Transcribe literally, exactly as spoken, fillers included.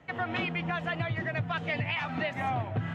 For me because I know you're gonna fucking have this. Yo.